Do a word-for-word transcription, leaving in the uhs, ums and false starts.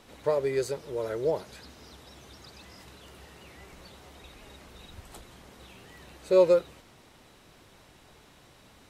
probably isn't what I want. So that